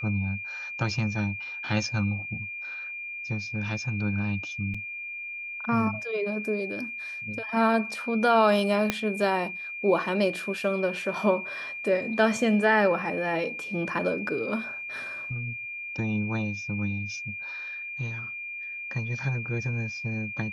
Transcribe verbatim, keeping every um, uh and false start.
多年，到现在还是很火，就是还是很多人爱听。啊，嗯，对的，对的，就对，他出道应该是在我还没出生的时候，对，到现在我还在听他的歌。嗯，对，我也是，我也是。哎呀，感觉他的歌真的是百